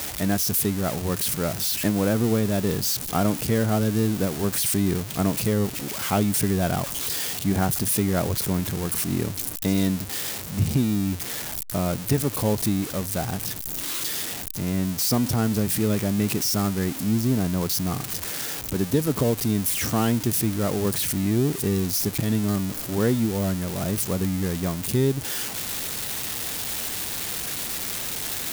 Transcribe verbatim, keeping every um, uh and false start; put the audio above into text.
And that's to figure out what works for us. In whatever way that is. I don't care how that is that works for you. I don't care how you figure that out. You have to figure out what's going to work for you. And the uh, difficulty of that, and sometimes I feel like I make it sound very easy, and I know it's not. But the difficulty in trying to figure out what works for you is depending on where you are in your life, whether you're a young kid,